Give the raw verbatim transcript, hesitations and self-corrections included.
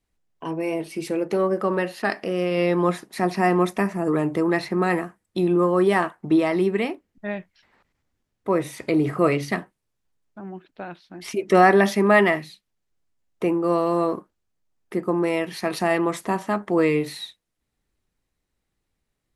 A ver, si solo tengo que comer sa- eh, mos- salsa de mostaza durante una semana y luego ya vía libre, Eh, pues elijo esa. la mostaza. Si todas las semanas tengo que comer salsa de mostaza, pues